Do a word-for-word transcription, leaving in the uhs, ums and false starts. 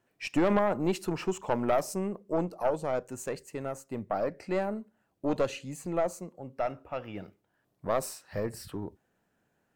Stürmer nicht zum Schuss kommen lassen und außerhalb des sechzehners den Ball klären oder schießen lassen und dann parieren. Was hältst du?